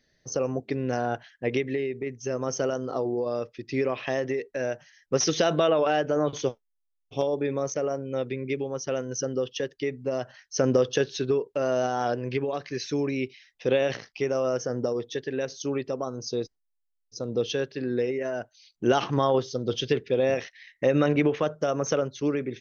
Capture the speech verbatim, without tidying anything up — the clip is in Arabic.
مثلا ممكن آه، اجيب لي بيتزا مثلا او آه، فطيره حادق آه، بس ساعات بقى لو قاعد انا وصحابي مثلا بنجيبوا مثلا سندوتشات كبده، سندوتشات صدوق، آه، نجيبوا اكل سوري، فراخ كده، سندوتشات اللي هي السوري طبعا، سندوتشات اللي هي لحمه والسندوتشات الفراخ. يا اما نجيبوا فته مثلا سوري